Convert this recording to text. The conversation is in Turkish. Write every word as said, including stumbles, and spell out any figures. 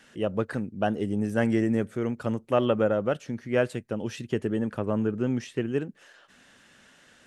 Ya bakın, ben elinizden geleni yapıyorum kanıtlarla beraber. Çünkü gerçekten o şirkete benim kazandırdığım müşterilerin